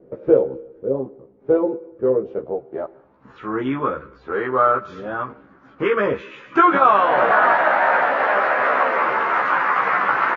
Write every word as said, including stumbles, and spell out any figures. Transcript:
A film. Film. Film, pure and simple, yeah. Three words. Three words. Yeah. Hamish Dougal!